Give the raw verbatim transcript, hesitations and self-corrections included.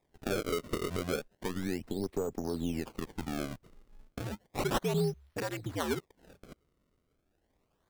Takže tohle to považuji za trochu dům.